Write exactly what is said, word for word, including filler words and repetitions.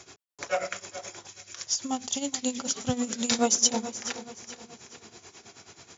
смотреть лига справедливости